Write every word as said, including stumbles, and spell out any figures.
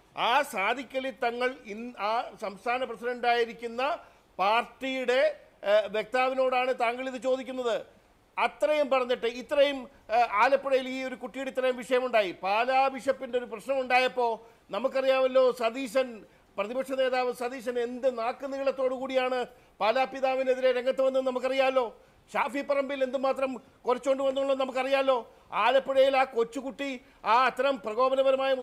ആ സാദിഖ് അലി തങ്ങൾ ഇൻ ആ സംസ്ഥാന പ്രസിഡന്റായിരിക്കുന്ന പാർട്ടിയുടെ വക്താവിനോടാണ് താങ്കൾ ഇത് ചോദിക്കുന്നത്. അത്രയും പറഞ്ഞിട്ട് ഇത്രയും ആലപ്പുഴയിൽ ഈ ഒരു കുട്ടിയുടെ ഇത്രയും വിഷയമുണ്ടായി. പാലാ ബിഷപ്പിൻ്റെ ഒരു പ്രശ്നമുണ്ടായപ്പോൾ നമുക്കറിയാമല്ലോ, സതീശൻ പ്രതിപക്ഷ നേതാവ് സതീശൻ എന്ത് നാക്കുനീളത്തോടു കൂടിയാണ് പാലാ പിതാവിനെതിരെ രംഗത്ത് വന്നത് നമുക്കറിയാമല്ലോ. ഷാഫി പറമ്പിൽ എന്തുമാത്രം കുറച്ചുകൊണ്ട് വന്നുള്ളത് നമുക്കറിയാമല്ലോ. ആലപ്പുഴയിൽ ആ കൊച്ചുകുട്ടി ആ അത്തരം പ്രകോപനപരമായ